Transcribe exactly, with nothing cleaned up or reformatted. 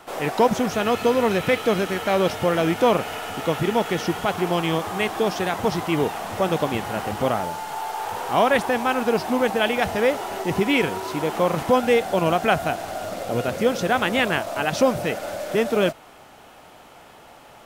El C O P subsanó todos los defectos detectados por el auditor y confirmó que su patrimonio neto será positivo cuando comience la temporada. Ahora está en manos de los clubes de la Liga A C B decidir si le corresponde o no la plaza. La votación será mañana a las once dentro del